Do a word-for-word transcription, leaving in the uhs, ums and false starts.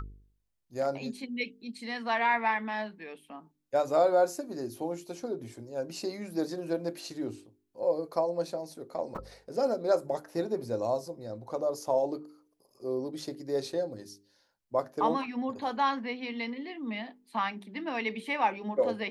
Yani İçinde, içine zarar vermez diyorsun. ya zarar verse bile sonuçta şöyle düşün. Yani bir şeyi yüz derecenin üzerinde pişiriyorsun. O kalma şansı yok, kalma. E zaten biraz bakteri de bize lazım. Yani bu kadar sağlıklı bir şekilde yaşayamayız. Bakteri Ama olmuyor. yumurtadan zehirlenilir mi? Sanki değil mi? Öyle bir şey var. Yumurta